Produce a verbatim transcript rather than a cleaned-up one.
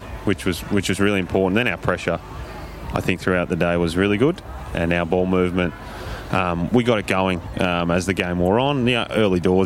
which was which was really important. Then our pressure, I think, throughout the day was really good, and our ball movement, um, we got it going um, as the game wore on. Yeah, early doors.